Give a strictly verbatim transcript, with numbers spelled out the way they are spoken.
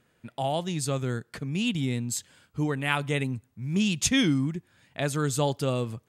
and all these other comedians who are now getting Me Too'd as a result of